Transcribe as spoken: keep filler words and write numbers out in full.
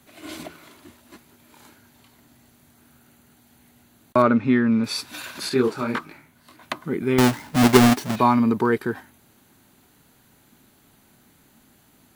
Bottom here in this seal tight right there, and we go into the bottom of the breaker.